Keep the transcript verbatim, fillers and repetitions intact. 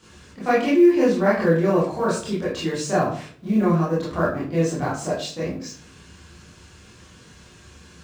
If I give you his record, you'll of course keep it to yourself. You know how the department is about such things.